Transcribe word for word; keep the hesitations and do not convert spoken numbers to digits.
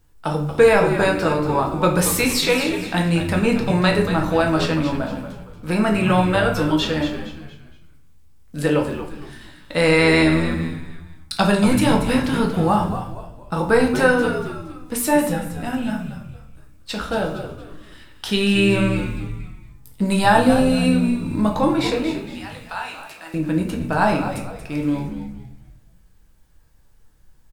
הרבה הרבה יותר רגועה. בבסיס שלי אני תמיד עומדת מאחורי מה שאני אומרת. ואם אני לא אומרת, זה אומר שזה לא. אבל נהייתי הרבה יותר רגועה. הרבה יותר בסדר, יאללה, תשחרר. כי נהיה לי מקום משלי. נהיה לי בית. אני בניתי בית, כאילו...